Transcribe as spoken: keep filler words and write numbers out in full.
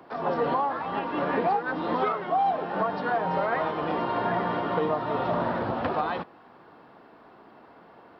I said, Mark, watch your ass, all right? Five.